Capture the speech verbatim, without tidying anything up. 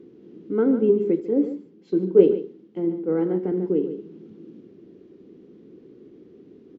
mung bean fritters, Soon Kueh, and Peranakan Kueh.